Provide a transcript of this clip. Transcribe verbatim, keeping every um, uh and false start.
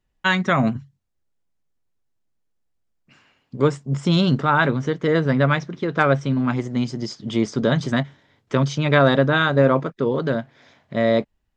Ah, então. Gos- Sim, claro, com certeza. Ainda mais porque eu tava, assim, numa residência de, estu- de estudantes, né? Então tinha galera da, da Europa toda.